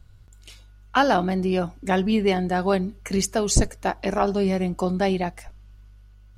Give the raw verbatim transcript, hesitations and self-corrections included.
Hala omen dio galbidean dagoen kristau sekta erraldoiaren kondairak.